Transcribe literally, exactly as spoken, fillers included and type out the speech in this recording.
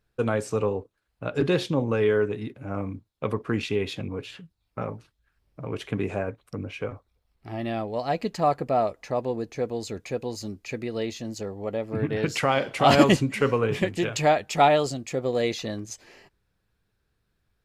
a nice little uh, additional layer that you, um, of appreciation, which of uh, which can be had from the show. I know. Well, I could talk about trouble with tribbles or tribbles and tribulations or whatever it is. Tri trials and tribulations. Yeah. Tri trials and tribulations.